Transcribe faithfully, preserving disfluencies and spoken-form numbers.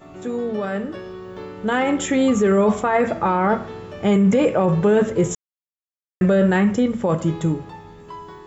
two one nine three zero five R and date of birth is September nineteen forty-two.